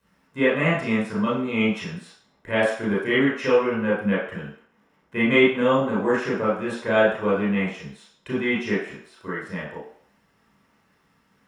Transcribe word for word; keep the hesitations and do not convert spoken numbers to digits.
The Atlanteans among the ancients passed for the favorite children of Neptune. They made known the worship of this god to other nations, to the Egyptians, for example.